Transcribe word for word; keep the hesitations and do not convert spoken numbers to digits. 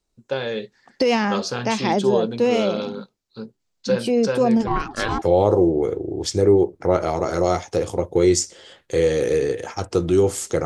带对呀、老三带孩子，去做那对，个，嗯，你在去做那个在那个笔记。حوار و- وسيناريو رائع رائع رائع، حتى اخراج كويس. آه، حتى الضيوف كانوا